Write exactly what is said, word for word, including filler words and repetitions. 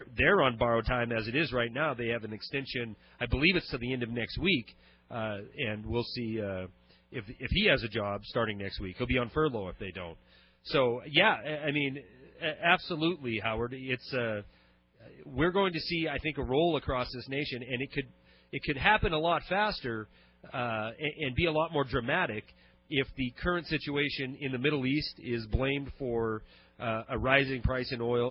they're on borrowed time as it is right now. They have an extension, I believe it's to the end of next week, uh, and we'll see uh, if if he has a job starting next week. He'll be on furlough if they don't. So, yeah, I mean, absolutely, Howard. It's uh, we're going to see, I think, a roll across this nation, and it could it could happen a lot faster uh, and, and be a lot more dramatic if the current situation in the Middle East is blamed for uh, a rising price in oil